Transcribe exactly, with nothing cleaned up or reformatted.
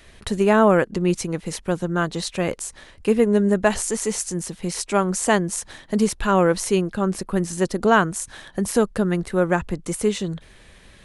to the hour at the meeting of his brother magistrates, giving them the best assistance of his strong sense and his power of seeing consequences at a glance, and so coming to a rapid decision.